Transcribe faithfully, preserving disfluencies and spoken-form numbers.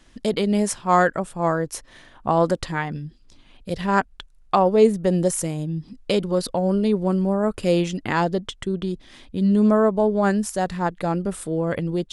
it in his heart of hearts all the time. It had always been the same. It was only one more occasion added to the innumerable ones that had gone before in which